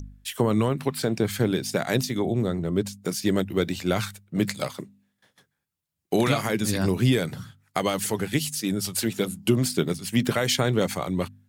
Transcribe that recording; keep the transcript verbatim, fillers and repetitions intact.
Komma neun Prozent der Fälle ist der einzige Umgang damit, dass jemand über dich lacht, mitlachen. Oder ja, halt es ja. ignorieren. Aber vor Gericht ziehen ist so ziemlich das Dümmste. Das ist wie drei Scheinwerfer anmachen.